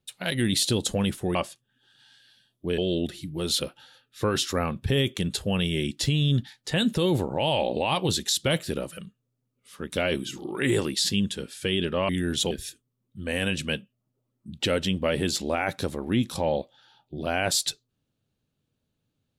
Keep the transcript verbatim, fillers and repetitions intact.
Swaggerty's still twenty-four off with old. He was a first round pick in twenty eighteen, tenth overall. A lot was expected of him for a guy who's really seemed to have faded off years old with management, judging by his lack of a recall last